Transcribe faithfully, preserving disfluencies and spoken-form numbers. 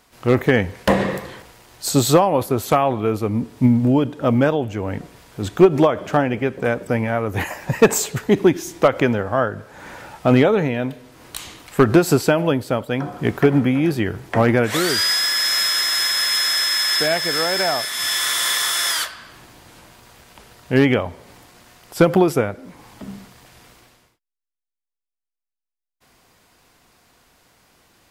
Okay, this is almost as solid as a wood, a metal joint. Because good luck trying to get that thing out of there. It's really stuck in there hard. On the other hand, for disassembling something, it couldn't be easier. All you got to do is back it right out. There you go. Simple as that.